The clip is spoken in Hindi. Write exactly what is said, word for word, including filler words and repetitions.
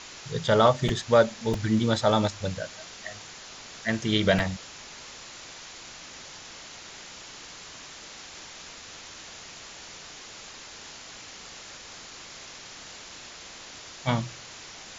चलाओ, फिर उसके बाद वो भिंडी मसाला मस्त बन जाता है। मैंने तो यही बना है। हाँ।